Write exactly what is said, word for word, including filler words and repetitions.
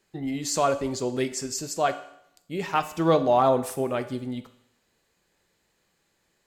news side of things or leaks. It's just like you have to rely on Fortnite giving you